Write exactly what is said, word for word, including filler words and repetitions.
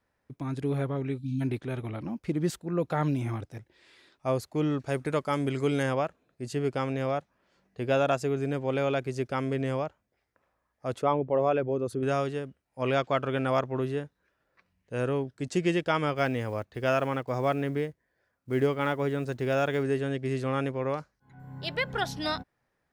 पाँच रु हेबा बोली गवर्नमेंट डिक्लेयर कलान फिर भी स्कूल रो काम नहीं हमार तेल आ स्कूल फाइव टी रो काम बिल्कुल नहीं हबार किसी भी काम नहीं हबार ठिकादार आसिक दिने बोले वाला किसी काम भी नहीं हबार आ छुआ को पढ़वाले बहुत असुविधा हो जाए अलगा क्वार्टर के नेबार पड़ुचे तेरो किसी किसी काम एका नहीं हबार ठिकादार माने कहबार नहीं भी वीडियो काना कहिजन से ठिकादार के भी देजन किसी जना नहीं पड़वा एबे प्रश्न